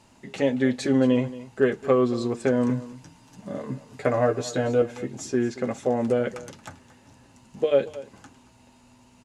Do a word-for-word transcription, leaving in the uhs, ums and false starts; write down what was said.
you can't do too many great poses with him. Um, kind of hard to stand up. If you can see, he's kind of falling back. But